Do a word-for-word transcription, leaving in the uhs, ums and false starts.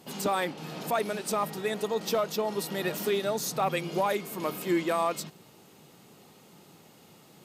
Time, five minutes after the interval, Church almost made it three nil, stabbing wide from a few yards.